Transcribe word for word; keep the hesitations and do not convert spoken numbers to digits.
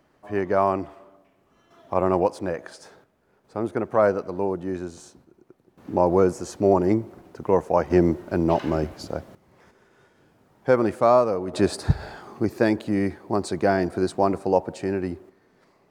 here going, I don't know what's next. So I'm just going to pray that the Lord uses my words this morning to glorify him and not me. So, Heavenly Father, we just, we thank you once again for this wonderful opportunity